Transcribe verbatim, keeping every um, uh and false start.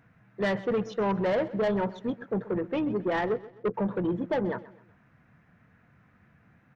La sélection anglaise gagne ensuite contre le Pays de Galles et contre les Italiens.